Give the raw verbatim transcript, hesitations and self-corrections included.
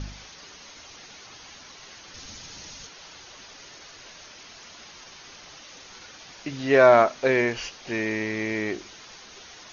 Ya, este...